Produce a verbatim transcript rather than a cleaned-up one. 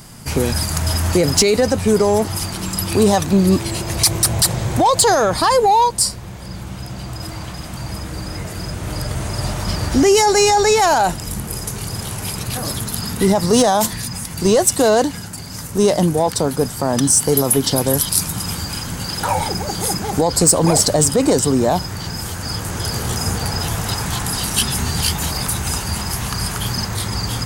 Okay. We have Jada the poodle. We have M Walter. Hi, Walt. Leah, Leah, Leah. We have Leah. Leah's good. Leah and Walt are good friends. They love each other. Walt is almost as big as Leah.